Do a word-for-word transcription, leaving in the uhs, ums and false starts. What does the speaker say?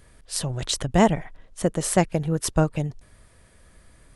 "So much the better," said the second who had spoken.